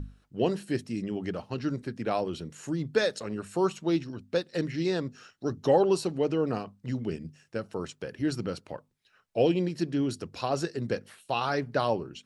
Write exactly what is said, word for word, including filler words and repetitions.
one hundred fifty dollars and you will get one hundred fifty dollars in free bets on your first wager with BetMGM, regardless of whether or not you win that first bet. Here's the best part. All you need to do is deposit and bet five dollars